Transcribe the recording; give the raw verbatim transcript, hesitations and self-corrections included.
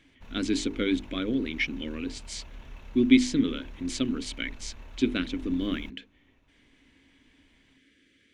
as is supposed by all ancient moralists, will be similar in some respects to that of the mind.